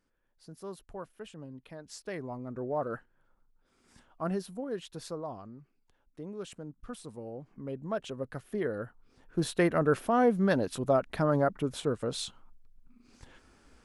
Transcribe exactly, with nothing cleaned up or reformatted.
since those poor fishermen can't stay long underwater. On his voyage to Ceylon, the Englishman Percival made much of a Kaffir, who stayed under five minutes without coming up to the surface.